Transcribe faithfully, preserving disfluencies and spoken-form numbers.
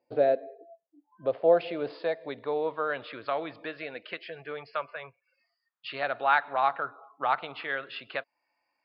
that before she was sick, we'd go over and she was always busy in the kitchen doing something. She had a black rocker, rocking chair that she kept